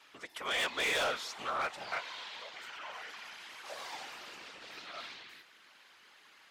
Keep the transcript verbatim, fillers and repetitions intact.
The Kamehameha's not